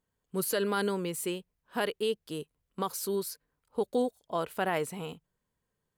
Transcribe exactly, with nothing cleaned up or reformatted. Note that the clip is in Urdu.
مسلمانوں میں سے ہر ایک کے مخصوص حقوق اور فرائض ہیں۔